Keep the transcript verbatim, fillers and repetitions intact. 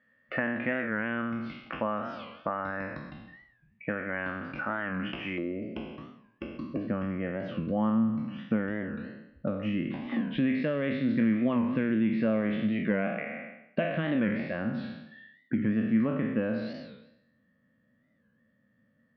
ten kilograms plus five kilograms times g is going to give us one third of g. So the acceleration is going to be one third of the acceleration due to gravity. That kind of makes sense, because if you look at this,